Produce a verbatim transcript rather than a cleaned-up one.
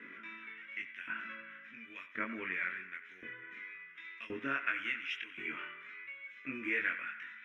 eta guakamolearen dako. Hau da haien historioa. Gera bat.